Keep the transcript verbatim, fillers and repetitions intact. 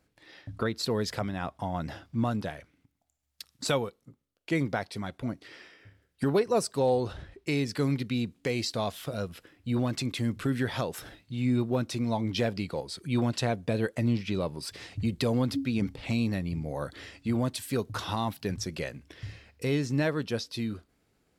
Great stories coming out on Monday. So getting back to my point, your weight loss goal is going to be based off of you wanting to improve your health, you wanting longevity goals, you want to have better energy levels, you don't want to be in pain anymore, you want to feel confidence again. It is never just to